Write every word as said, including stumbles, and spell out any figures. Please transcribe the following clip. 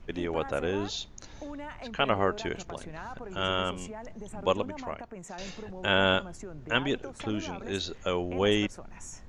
idea what that is. It's kind of hard to explain, um, but let me try. Uh, ambient occlusion is a way